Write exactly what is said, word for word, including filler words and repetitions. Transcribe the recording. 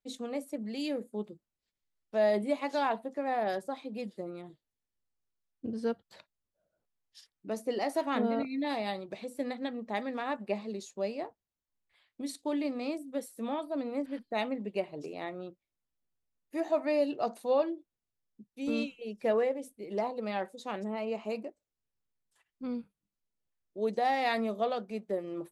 مش مناسب ليه يرفضه. فدي حاجة على فكرة صح جدا يعني. بالظبط. بس للأسف عندنا ف... هنا يعني بحس ان احنا بنتعامل معاها بجهل شوية. مش كل الناس بس معظم الناس بتتعامل بجهل يعني. في حرية للأطفال، في مم. كوارث الأهل ما يعرفوش عنها أي حاجة. مم. وده يعني غلط جدا.